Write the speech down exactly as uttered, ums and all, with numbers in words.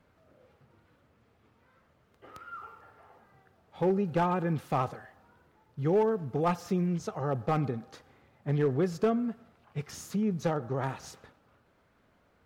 Holy God and Father, your blessings are abundant, and your wisdom exceeds our grasp.